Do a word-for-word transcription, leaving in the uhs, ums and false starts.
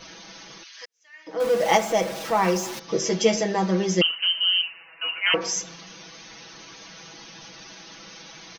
Concern over the asset price could suggest another reason.